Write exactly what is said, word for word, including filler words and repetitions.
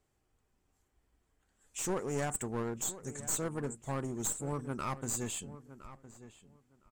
Shortly afterwards, the Conservative Party was formed in opposition.